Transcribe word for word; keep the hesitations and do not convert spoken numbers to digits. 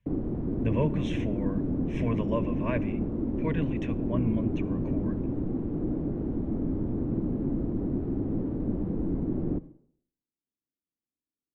The vocals for For the Love of Ivy reportedly took one month to record.